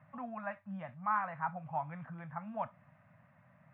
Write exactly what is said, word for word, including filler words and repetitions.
ดูละเอียดมากเลยครับผมขอเงินคืนทั้งหมด